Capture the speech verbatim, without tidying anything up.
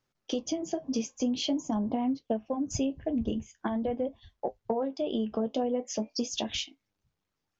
Kittens of Distinction sometimes perform secret gigs under the alter ego Toilets of Destruction.